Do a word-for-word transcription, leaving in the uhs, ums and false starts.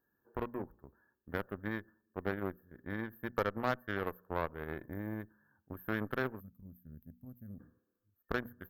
продукту, де тобі подають і всі перед матчі розклади, і усю інтригу закручують. І потім, в принципі,